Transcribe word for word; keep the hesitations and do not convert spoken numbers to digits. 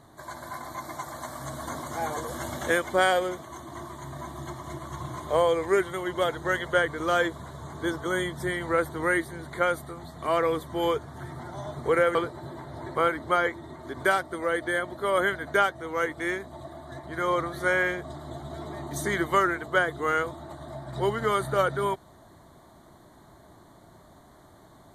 Impala. Impala. All original. We about to bring it back to life. This Gleam Team, Restorations, Customs, Auto Sport, whatever. Money Mike, the doctor right there. I'm gonna call him the doctor right there. You know what I'm saying? You see the vert in the background. What we're gonna start doing